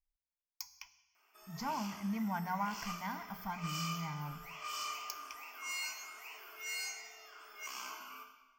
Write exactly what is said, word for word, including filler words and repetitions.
John nĩ mwana wa kana family-inĩ yao.